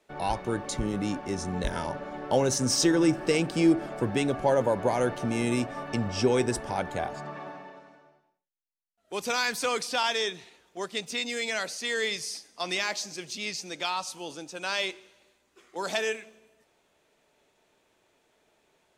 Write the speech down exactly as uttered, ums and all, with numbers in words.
Opportunity is now. I want to sincerely thank you for being a part of our broader community. Enjoy this podcast. Well, tonight I'm so excited. We're continuing in our series on the actions of Jesus in the Gospels, and tonight we're headed